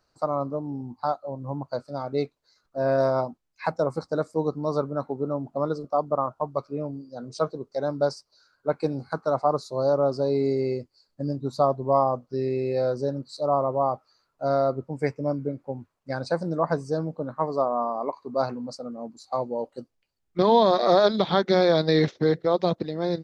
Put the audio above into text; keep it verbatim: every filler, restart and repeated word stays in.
فعلا عندهم حق وان هم خايفين عليك. آه حتى لو في اختلاف في وجهة النظر بينك وبينهم، كمان لازم تعبر عن حبك ليهم، يعني مش شرط بالكلام بس، لكن حتى الافعال الصغيره زي ان انتوا تساعدوا بعض، آه، زي ان انتوا تسالوا على بعض، آه بيكون في اهتمام بينكم. يعني شايف ان الواحد ازاي ممكن يحافظ على علاقته باهله مثلا او باصحابه او كده. ان هو اقل حاجه يعني في في اضعف الايمان